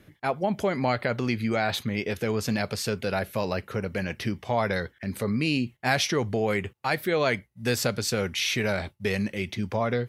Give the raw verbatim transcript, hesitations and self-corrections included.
At one point, Mark, I believe you asked me if there was an episode that I felt like could have been a two-parter. And for me, Astro Boy, I feel like this episode should have been a two-parter.